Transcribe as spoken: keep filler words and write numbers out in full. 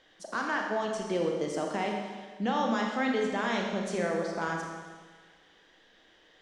I'm not going to deal with this, okay? No, my friend is dying, Quintero responds.